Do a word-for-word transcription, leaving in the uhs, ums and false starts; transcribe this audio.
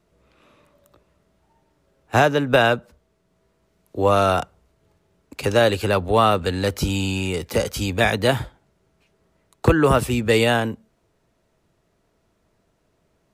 هذا الباب وكذلك الأبواب التي تأتي بعده كلها في بيان